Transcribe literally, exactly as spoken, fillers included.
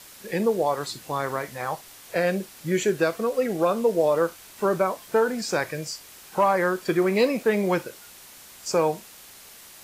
in the water supply right now, and you should definitely run the water for about thirty seconds prior to doing anything with it. So